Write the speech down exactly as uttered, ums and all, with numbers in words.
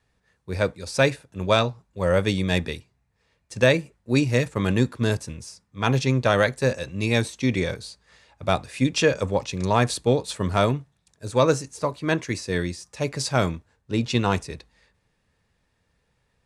We hope you're safe and well wherever you may be. Today, we hear from Anouk Mertens, Managing Director at Neo Studios, about the future of watching live sports from home, as well as its documentary series, Take Us Home, Leeds United.